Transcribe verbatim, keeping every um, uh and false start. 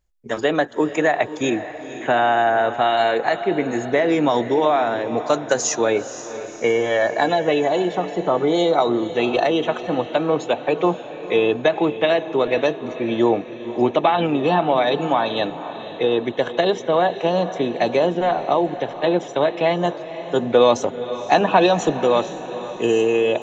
ده زي ما تقول كده أكيد. ف... فالأكل بالنسبة لي موضوع مقدس شوية. إيه، أنا زي أي شخص طبيعي أو زي أي شخص مهتم بصحته، إيه، باكل تلات وجبات في اليوم، وطبعا ليها مواعيد معينة. إيه، بتختلف سواء كانت في الأجازة أو بتختلف سواء كانت في الدراسة. أنا حاليا في الدراسة. إيه،